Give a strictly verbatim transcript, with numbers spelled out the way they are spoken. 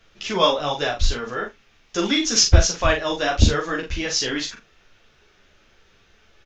Q L L D A P server deletes a specified L D A P server in a P S series